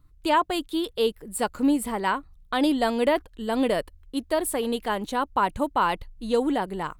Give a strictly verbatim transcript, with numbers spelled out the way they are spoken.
त्यापैकी एक जखमी झाला आणि लंगडत लंगडत इतर सैनिकांच्या पाठोपाठ येऊ लागला.